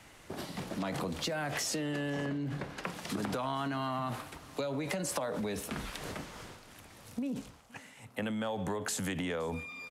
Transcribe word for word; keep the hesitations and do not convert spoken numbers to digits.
Michael Jackson, Madonna. Well, we can start with me. In a Mel Brooks video,